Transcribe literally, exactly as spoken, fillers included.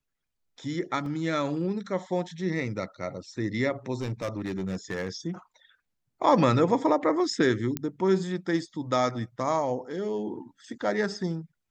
que a minha única fonte de renda, cara, seria a aposentadoria do I N S S. Ó, mano, eu vou falar pra você, viu? Depois de ter estudado e tal, eu ficaria assim.